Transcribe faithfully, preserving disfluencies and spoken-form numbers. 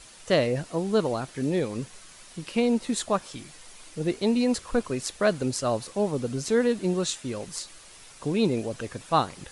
day, a little after noon, he came to Squaquee, where the Indians quickly spread themselves over the deserted English fields, gleaning what they could find.